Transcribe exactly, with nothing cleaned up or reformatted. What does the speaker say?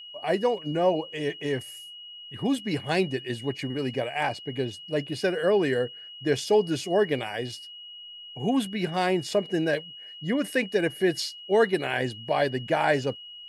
I don't know if, if who's behind it is what you really got to ask, because like you said earlier, they're so disorganized. Who's behind something that you would think that if it's organized by the guys up